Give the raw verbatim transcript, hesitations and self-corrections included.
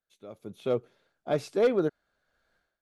stuff. And so I stayed with her